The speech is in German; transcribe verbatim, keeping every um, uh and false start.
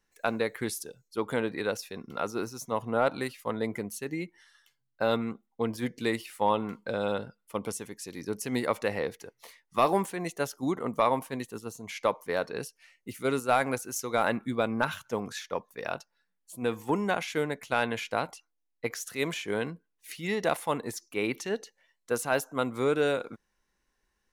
an der Küste. So könntet ihr das finden. Also es ist noch nördlich von Lincoln City ähm, und südlich von, äh, von Pacific City, so ziemlich auf der Hälfte. Warum finde ich das gut und warum finde ich, dass das ein Stopp wert ist? Ich würde sagen, das ist sogar ein Übernachtungsstopp wert. Es ist eine wunderschöne kleine Stadt, extrem schön. Viel davon ist gated. Das heißt, man würde